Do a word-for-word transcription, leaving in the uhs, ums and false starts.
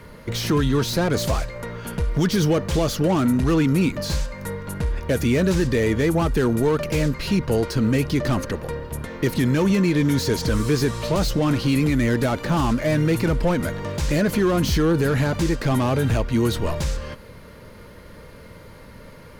Make sure you're satisfied, which is what Plus One really means. At the end of the day, they want their work and people to make you comfortable. If you know you need a new system, visit plus one heating and air dot com and make an appointment. And if you're unsure, they're happy to come out and help you as well.